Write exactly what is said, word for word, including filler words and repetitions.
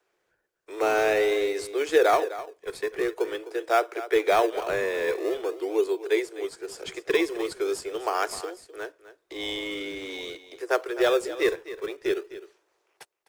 Mas, no geral, eu sempre recomendo tentar pegar uma, é, uma, duas ou três músicas, acho que três músicas assim no máximo, né? E, e tentar aprender elas inteiras, por inteiro.